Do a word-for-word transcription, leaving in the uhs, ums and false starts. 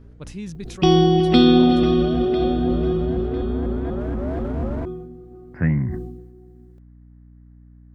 but he's betrothed. Sim.